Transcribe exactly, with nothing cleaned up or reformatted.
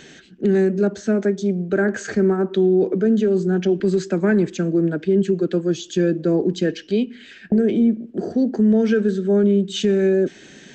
Dla psa taki brak schematu będzie oznaczał pozostawanie w ciągłym napięciu, gotowość do ucieczki. No i huk może wyzwolić